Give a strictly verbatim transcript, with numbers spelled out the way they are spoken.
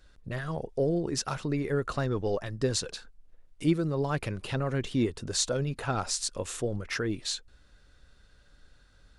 Now all is utterly irreclaimable and desert. Even the lichen cannot adhere to the stony casts of former trees.